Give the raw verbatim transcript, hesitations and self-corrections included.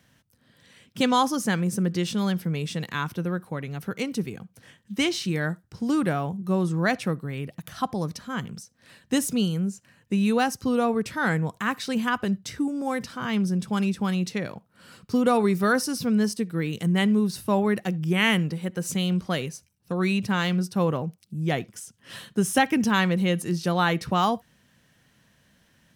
Kim also sent me some additional information after the recording of her interview. This year, Pluto goes retrograde a couple of times. This means the U S Pluto return will actually happen two more times in twenty twenty-two. Pluto reverses from this degree and then moves forward again to hit the same place, three times total. Yikes. The second time it hits is July twelfth.